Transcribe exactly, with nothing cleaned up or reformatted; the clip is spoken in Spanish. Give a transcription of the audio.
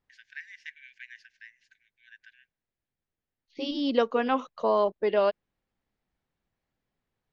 Freddy se juega Final Fantasy es como juego de terror. Sí, lo conozco, pero